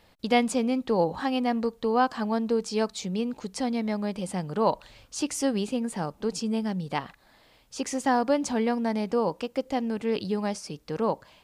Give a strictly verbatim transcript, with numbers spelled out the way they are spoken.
이 단체는 또 황해남북도와 강원도 지역 주민 구천여 명을 대상으로 식수위생사업도 진행합니다. 식수사업은 전력난에도 깨끗한 물을 이용할 수 있도록